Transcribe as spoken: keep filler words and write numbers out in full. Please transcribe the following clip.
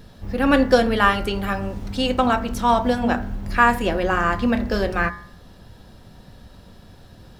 คือถ้ามันเกินเวลาจริงๆทางพี่ต้องรับผิดชอบเรื่องแบบค่าเสียเวลาที่มันเกินมา